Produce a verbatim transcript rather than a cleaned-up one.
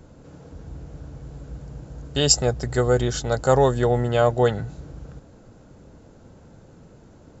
песня ты говоришь на коровье у меня огонь